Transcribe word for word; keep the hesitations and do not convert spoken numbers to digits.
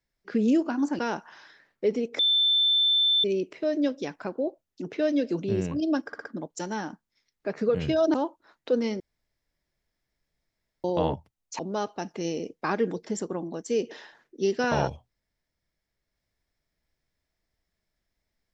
그 이유가 항상 애들이 애들이 표현력이 약하고 표현력이 우리 음. 성인만큼은 없잖아. 그러니까 그걸 음. 표현해서 또는 어, 어, 엄마 아빠한테 말을 못해서 그런 거지. 얘가 어.